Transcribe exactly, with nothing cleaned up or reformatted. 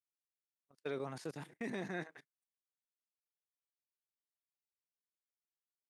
No se le conoce también.